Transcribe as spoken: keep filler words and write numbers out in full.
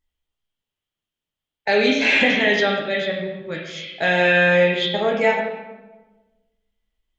Ah oui, j'aime ouais, j'aime beaucoup, ouais. Euh, j'ai regardé.